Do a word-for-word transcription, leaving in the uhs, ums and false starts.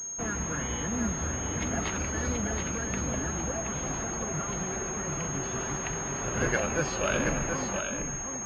We're going this way, this way.